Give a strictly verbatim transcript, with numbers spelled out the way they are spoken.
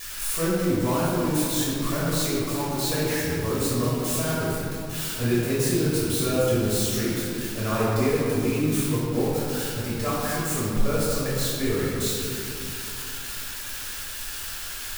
Friendly rivalry and supremacy of conversation arose among the family, and an incident observed in the street, an idea gleaned from a book, a deduction from personal experience,